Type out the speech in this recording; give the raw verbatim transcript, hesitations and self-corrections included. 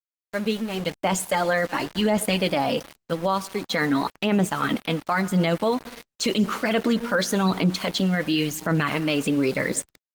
From being named a bestseller by U S A Today, The Wall Street Journal, Amazon, and Barnes and Noble, to incredibly personal and touching reviews from my amazing readers.